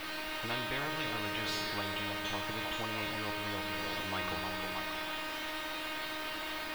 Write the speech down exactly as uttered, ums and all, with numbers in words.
An unbearably religious, rangy, talkative twenty-eight-year-old real Michael.